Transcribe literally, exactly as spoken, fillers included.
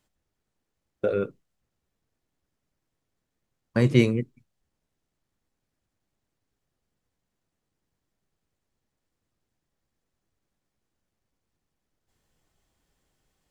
เออไม่จริง